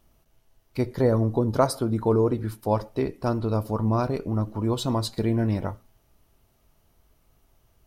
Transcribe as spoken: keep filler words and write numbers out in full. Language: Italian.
Che crea un contrasto di colori più forte tanto da formare una curiosa mascherina nera.